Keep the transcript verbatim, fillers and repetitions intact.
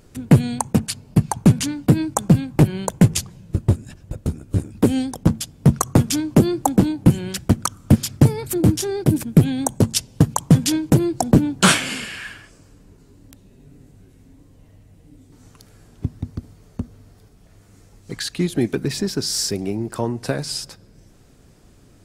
Excuse me, but this is a singing contest.